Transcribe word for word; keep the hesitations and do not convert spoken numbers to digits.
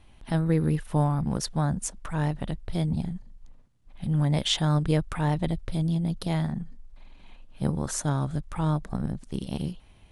Every reform was once a private opinion, and when it shall be a private opinion again, it will solve the problem of the age.